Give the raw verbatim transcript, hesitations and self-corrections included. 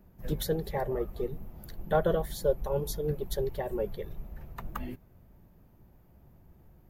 Gibson Carmichael, daughter of Sir Thompson Gibson Carmichael.